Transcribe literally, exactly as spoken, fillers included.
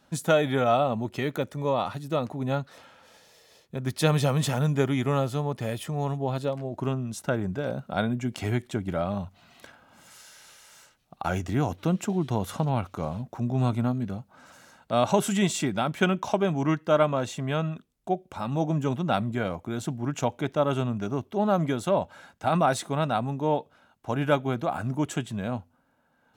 스타일이라 뭐 계획 같은 거 하지도 않고 그냥 늦잠 자면 자는 대로 일어나서 뭐 대충 오늘 뭐 하자 뭐 그런 스타일인데 아내는 좀 계획적이라 아이들이 어떤 쪽을 더 선호할까 궁금하긴 합니다. 아, 허수진 씨, 남편은 컵에 물을 따라 마시면 꼭 반 모금 정도 남겨요. 그래서 물을 적게 따라 줬는데도 또 남겨서 다 마시거나 남은 거 버리라고 해도 안 고쳐지네요.